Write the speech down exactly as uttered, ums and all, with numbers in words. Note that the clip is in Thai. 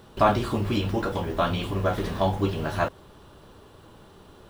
ตอนที่คุณผู้หญิงพูดกับผมอยู่ตอนนี้คุณแวะไปถึงห้องผู้หญิงแล้วครับ